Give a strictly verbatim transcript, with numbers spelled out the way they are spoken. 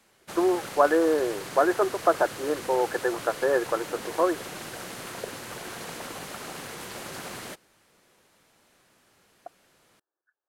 ¿Tú cuáles cuáles son tus pasatiempos? ¿Qué te gusta hacer? ¿Cuáles son tus hobbies?